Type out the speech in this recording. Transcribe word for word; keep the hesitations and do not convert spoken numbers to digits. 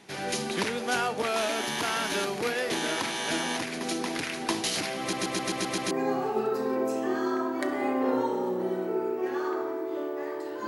To my world, find a way.